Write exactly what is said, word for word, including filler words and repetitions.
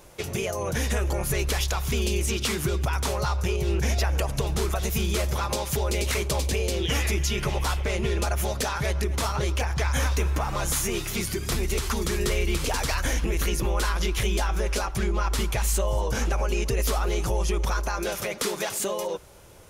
Un conseil cache ta fille si tu veux pas qu'on la pine. J'adore ton boulevard des fillettes, bramophone, écrit ton pin. Tu dis comme on rappelle nul, motherfucker, arrête de parler caca. T'aimes pas ma zig, fils de pute, écoute de Lady Gaga. Je maîtrise mon art, j'écris avec la plume à Picasso. Dans mon lit tous les soirs négro, je prends ta meuf recto verso.